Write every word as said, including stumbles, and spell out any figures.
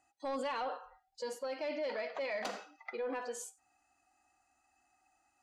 pulls out, just like I did right there. You don't have to